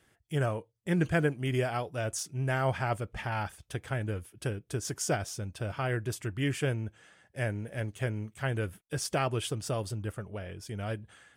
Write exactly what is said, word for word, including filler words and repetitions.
you know, independent media outlets now have a path to kind of to to success and to higher distribution, and and can kind of establish themselves in different ways. You know, I